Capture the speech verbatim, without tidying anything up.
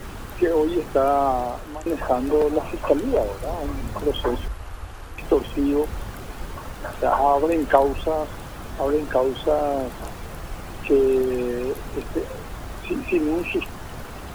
que hoy está manejando la fiscalía, ¿verdad? Un proceso extorsivo. O sea, abren causas, abren causas que este, sin, sin un sustento